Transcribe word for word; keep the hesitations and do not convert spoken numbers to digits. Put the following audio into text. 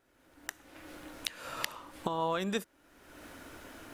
Uh, in this